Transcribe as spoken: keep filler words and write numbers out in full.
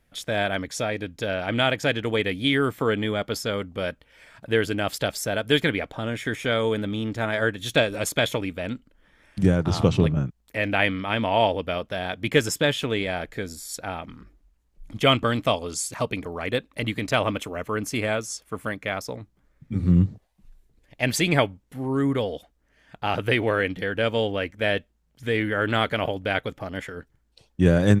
that I'm excited. Uh, I'm not excited to wait a year for a new episode, but there's enough stuff set up. There's going to be a Punisher show in the meantime, or just a, a special event. Yeah, the special um, like, event. And I'm I'm all about that because especially because uh, um, John Bernthal is helping to write it, and you can tell how much reverence he has for Frank Castle. Mm-hmm. And seeing how brutal uh, they were in Daredevil, like that, they are not going to hold back with Punisher. Yeah, and